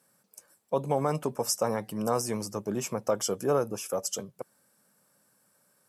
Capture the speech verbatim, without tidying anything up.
Od momentu powstania gimnazjum zdobyliśmy także wiele doświadczeń praktycznych